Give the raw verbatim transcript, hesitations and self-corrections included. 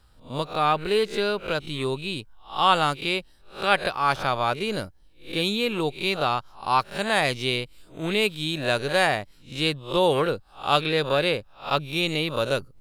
मकाबले च प्रतियोगी, हालां-के घट्ट आशावादी न, केइयें लोकें दा आखना ऐ जे उ'नें गी लगदा ऐ जे दौड़ अगले ब'रै अग्गें नेईं बधग।